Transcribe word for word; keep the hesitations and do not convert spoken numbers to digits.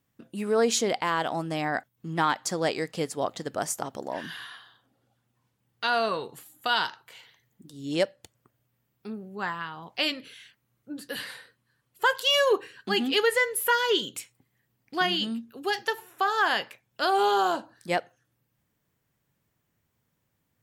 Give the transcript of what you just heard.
You really should add on there not to let your kids walk to the bus stop alone. Oh, fuck. Yep. Wow. And uh, fuck you. Like, mm-hmm. it was in sight. Like, mm-hmm. what the fuck? Ugh. Yep.